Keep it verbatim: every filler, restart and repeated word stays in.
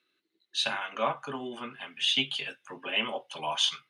Sa in gat groeven en besykje it probleem op te lossen.